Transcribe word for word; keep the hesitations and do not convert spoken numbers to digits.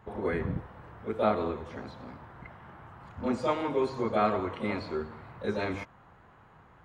away without a liver transplant. When someone goes to a battle with cancer, as I'm sure